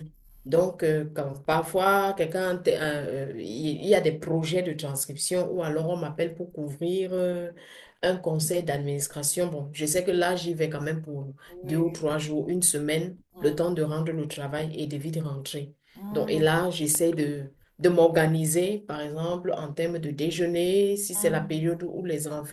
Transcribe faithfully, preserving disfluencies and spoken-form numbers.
Donc, euh, quand parfois, quelqu'un, te- euh, euh, il y a des projets de transcription ou alors on m'appelle pour couvrir euh, un conseil d'administration. Bon, je sais que là, j'y vais quand même pour deux ou Oui. trois jours, une semaine, le temps de rendre le travail et de vite rentrer. Donc, et Mhm. là, j'essaie de, de m'organiser, par exemple, en termes de déjeuner, si c'est la Mhm. période où les enfants